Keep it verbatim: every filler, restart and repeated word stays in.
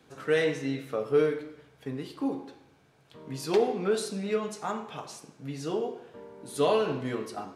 Crazy, verrückt, finde ich gut. Wieso müssen wir uns anpassen? Wieso sollen wir uns anpassen?